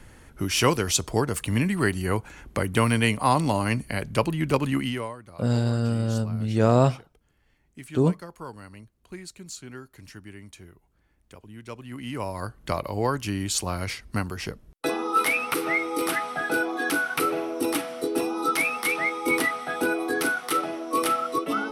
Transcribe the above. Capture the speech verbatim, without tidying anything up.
who show their support of community radio by donating online at w w e r dot org slash ja. If you du? like our programming, please consider contributing to w w e r dot org slash membership.